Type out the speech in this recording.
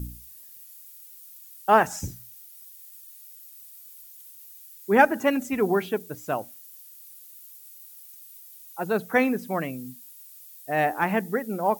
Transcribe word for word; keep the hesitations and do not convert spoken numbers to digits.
Us. We have the tendency to worship the self. As I was praying this morning, uh, I had written all